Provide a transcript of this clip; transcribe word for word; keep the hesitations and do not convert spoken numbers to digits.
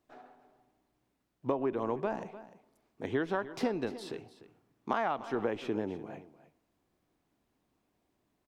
but we don't obey. Now here's our tendency, my observation anyway.